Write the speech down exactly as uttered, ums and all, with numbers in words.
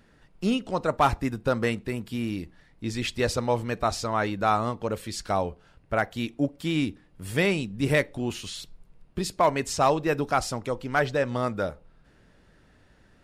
Em contrapartida também tem que existir essa movimentação aí da âncora fiscal para que o que vem de recursos, principalmente saúde e educação, que é o que mais demanda